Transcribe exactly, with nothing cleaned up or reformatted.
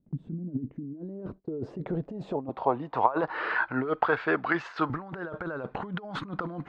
Une semaine avec une alerte sécurité sur notre littoral. Le préfet Brice Blondel appelle à la prudence, notamment